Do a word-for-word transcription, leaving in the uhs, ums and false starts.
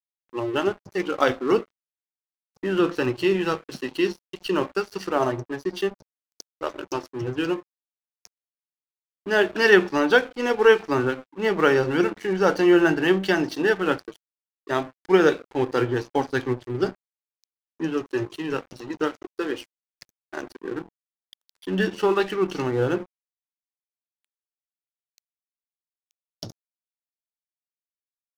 kullanacağını. Tekrar I P root yüz doksan iki nokta yüz altmış sekiz nokta iki nokta sıfır ağına gitmesi için subnet maskını yazıyorum. Nereye kullanacak? Yine buraya kullanacak. Niye buraya yazmıyorum? Çünkü zaten yönlendirmeyi bu kendi içinde yapacaktır. Yani buraya da komutlar gireceğiz. Ortadaki notumuzda yüz doksan iki nokta yüz altmış sekiz nokta dört nokta beş enterliyorum. Şimdi soldaki router'ıma gelelim.